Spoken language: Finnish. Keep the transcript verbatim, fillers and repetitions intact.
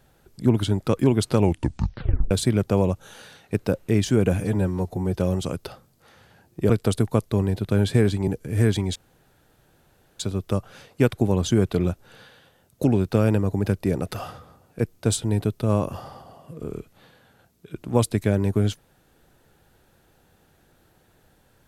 julkisen ta- julkista taloutta sillä tavalla, että ei syödä enemmän kuin mitä ansaitaan. Ja valitettavasti kun katsoo niin tota, Helsingin, Helsingissä tota, jatkuvalla syötöllä kulutetaan enemmän kuin mitä tienataan. Että tässä niin tota, vastikään niin kuin